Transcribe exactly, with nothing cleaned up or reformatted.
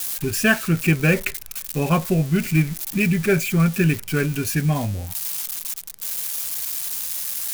Le Cercle Québec aura pour but l'éducation intellectuelle de ses membres.